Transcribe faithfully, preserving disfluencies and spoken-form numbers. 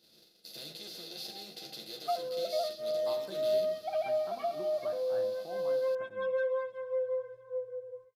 Thank you for listening to Together for Peace with After eating, my stomach looks like I am four months pregnant.